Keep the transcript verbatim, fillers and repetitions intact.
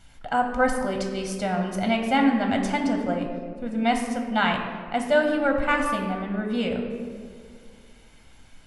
up briskly to these stones and examined them attentively through the mists of night, as though he were passing them in review.